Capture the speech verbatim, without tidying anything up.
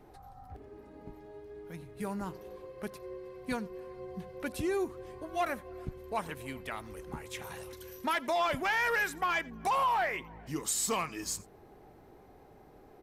You're not, but you're, but you, what have, what have you done with my child? My boy, where is my boy? Your son is